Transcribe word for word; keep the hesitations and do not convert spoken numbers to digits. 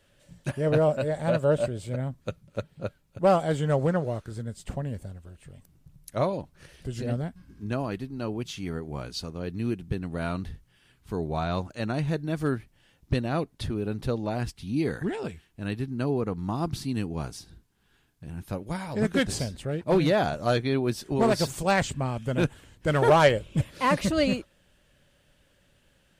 Yeah, we all yeah, anniversaries, you know. Well, as you know, Winter Walk is in its twentieth anniversary. Oh. Did you See, know that? No, I didn't know which year it was, although I knew it had been around for a while, and I had never been out to it until last year. Really? And I didn't know what a mob scene it was. And I thought, wow, in look a good at this. sense, right? Oh, yeah. Like it was, well, more was... like a flash mob than a, than a riot. Actually...